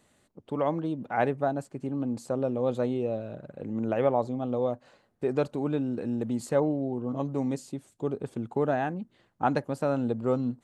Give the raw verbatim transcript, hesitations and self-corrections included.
طول عمري عارف بقى ناس كتير من السله اللي هو زي آه، من اللعيبه العظيمه اللي هو تقدر تقول ال- اللي بيساووا رونالدو وميسي في كور في الكوره يعني. عندك مثلا ليبرون،